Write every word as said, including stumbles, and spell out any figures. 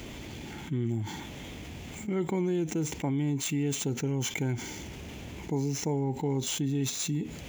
No. Wykonuję test pamięci jeszcze troszkę. Pozostało około trzydzieści